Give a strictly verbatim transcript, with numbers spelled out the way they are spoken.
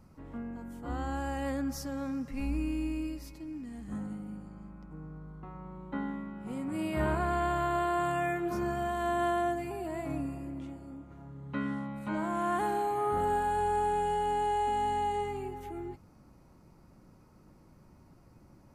I'll find some peace tonight in the arms of the angel. Fly away from